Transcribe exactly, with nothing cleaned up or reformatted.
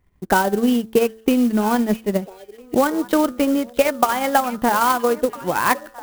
ಕಾದ್ರೂ ಈ ಕೇಕ್ ತಿಂದ್ನೋ ಅನ್ನಿಸ್ತಿದೆ. ಒಂಚೂರ್ ತಿಂದಿದ್ಕೆ ಬಾಯೆಲ್ಲ ಒಂಥರ ಆಗೋಯ್ತು. ವ್ಯಾಕ್